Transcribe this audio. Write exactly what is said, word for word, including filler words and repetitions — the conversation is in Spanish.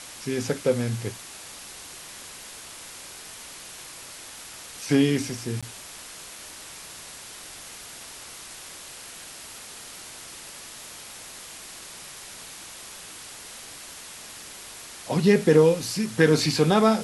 Sí, exactamente. Sí, sí, sí. Oye, pero sí, pero si sonaba,